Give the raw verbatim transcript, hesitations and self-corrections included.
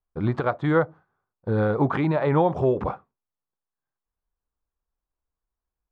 literatuur uh, Oekraïne enorm geholpen.